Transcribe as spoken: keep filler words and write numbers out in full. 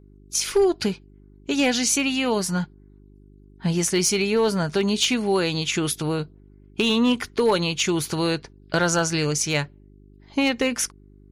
Тьфу ты, я же серьезно. А если серьезно, то ничего я не чувствую. И никто не чувствует, разозлилась я. Это экскурсия.